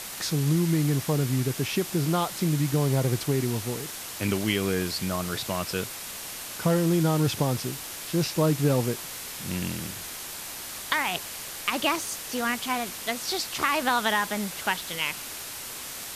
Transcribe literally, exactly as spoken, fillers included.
looming in front of you that the ship does not seem to be going out of its way to avoid. And the wheel is non-responsive? Currently non-responsive, just like Velvet. Mm. All right, I guess, do you want to try to, let's just try Velvet up and question her.